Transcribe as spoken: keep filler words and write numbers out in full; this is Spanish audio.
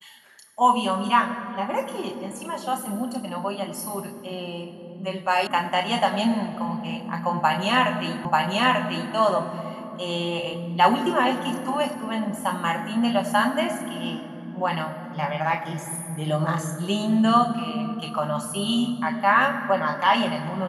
Obvio, mirá, la verdad que encima yo hace mucho que no voy al sur, eh, del país. Me encantaría también como que acompañarte y acompañarte y todo. Eh, la última vez que estuve, estuve en San Martín de los Andes, que, bueno, la verdad que es de lo más lindo que que conocí acá, bueno, acá y en el mundo